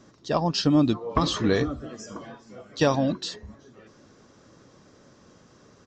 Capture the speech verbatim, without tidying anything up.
quarante chemin de Pinsoulet, quarante,